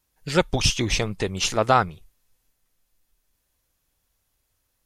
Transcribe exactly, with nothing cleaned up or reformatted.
że puścił się tymi śladami.